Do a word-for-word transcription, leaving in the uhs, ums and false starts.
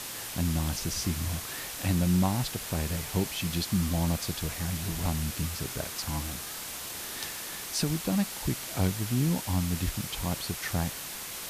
a nicer signal. And the master fader helps you just monitor to how you're running things at that time. So we've done a quick overview on the different types of track